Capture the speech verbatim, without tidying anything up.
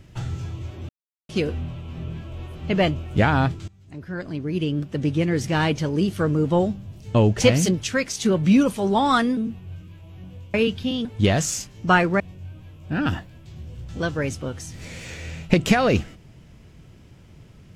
Cute. Hey, Ben. Yeah? I'm currently reading The Beginner's Guide to Leaf Removal. Okay. Tips and Tricks to a Beautiful Lawn. Ray King. Yes. By Ray. Ah. Love Ray's books. Hey, Kelly.